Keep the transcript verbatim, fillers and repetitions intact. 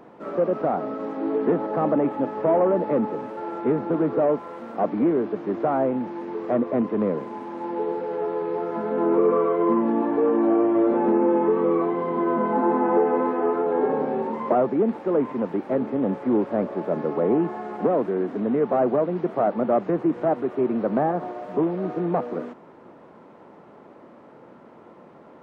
At a time, this combination of crawler and engine is the result of years of design and engineering. While the installation of the engine and fuel tanks is underway, welders in the nearby welding department are busy fabricating the masts, booms, and mufflers.